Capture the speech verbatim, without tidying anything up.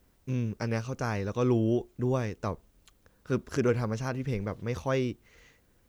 อืมอันเนี้ยเข้าใจแล้วก็รู้ด้วยแต่คือคือโดยธรรมชาติที่เพลงแบบไม่ค่อย